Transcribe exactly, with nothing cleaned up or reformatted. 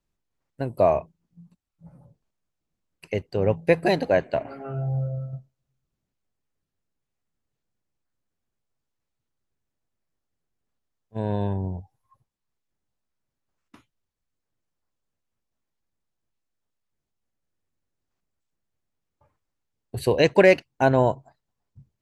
なんか、えっと、ろっぴゃくえんとかやった。うーん。そう。え、これ、あの、